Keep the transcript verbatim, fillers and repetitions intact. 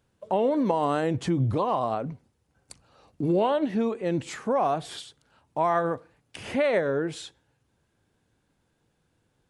own mind to God, one who entrusts our cares